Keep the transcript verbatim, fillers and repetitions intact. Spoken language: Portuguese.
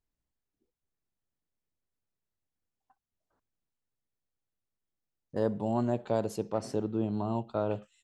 É bom, né, cara, ser parceiro do irmão, cara.